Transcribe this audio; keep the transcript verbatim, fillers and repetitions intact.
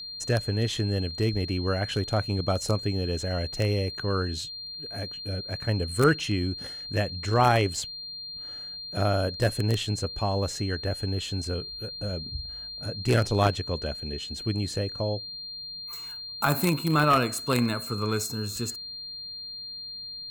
definition then of dignity, we're actually talking about something that is aretaic, or is a, a kind of virtue that drives uh, definitions of policy or definitions of uh, uh, deontological definitions. Wouldn't you say, Cole? I think you might ought to explain that for the listeners. Just